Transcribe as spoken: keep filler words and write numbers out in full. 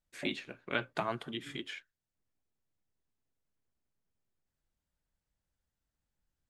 Difficile, è tanto difficile.